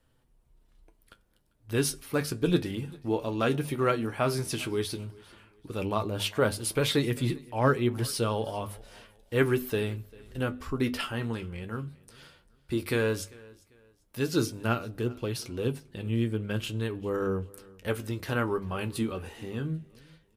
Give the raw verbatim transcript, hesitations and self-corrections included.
This flexibility will allow you to figure out your housing situation with a lot less stress, especially if you are able to sell off everything in a pretty timely manner, because this is not a good place to live. And you even mentioned it where everything kind of reminds you of him.